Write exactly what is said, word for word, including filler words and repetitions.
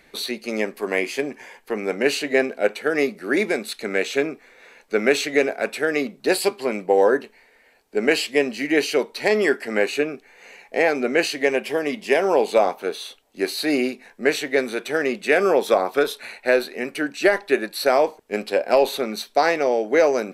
Seeking information from the Michigan Attorney Grievance Commission, the Michigan Attorney Discipline Board, the Michigan Judicial Tenure Commission, and the Michigan Attorney General's Office. You see, Michigan's Attorney General's Office has interjected itself into Elson's final will and